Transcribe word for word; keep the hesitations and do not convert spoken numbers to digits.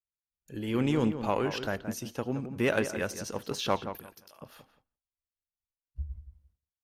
Leonie und Paul streiten sich darum, wer als erstes auf das Schaukelpferd darf.